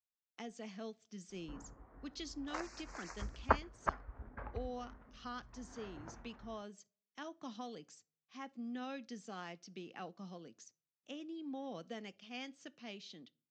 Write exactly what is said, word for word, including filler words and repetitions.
as a health disease, which is no different than cancer or heart disease, because alcoholics have no desire to be alcoholics any more than a cancer patient